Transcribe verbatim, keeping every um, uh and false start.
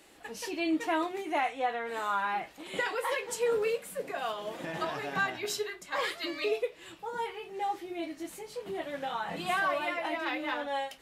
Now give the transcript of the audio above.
She didn't tell me that yet or not. That was like two weeks ago. Oh my god, you should have texted me. Well, I didn't know if you made a decision yet or not. Yeah, so yeah, I, I yeah, didn't yeah. Wanna...